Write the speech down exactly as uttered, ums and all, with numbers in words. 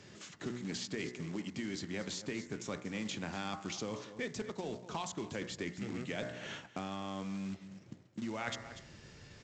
cooking a steak. And what you do is if you have a steak that's like an inch and a half or so, a typical Costco type steak that you would get, um, you actually